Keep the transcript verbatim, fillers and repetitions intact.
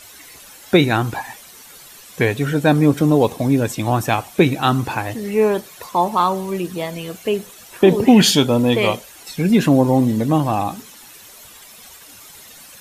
被安排。对，就是在没有征得我同意的情况下被安排，就是桃花坞里边那个被被 push 的那个，实际生活中你没办法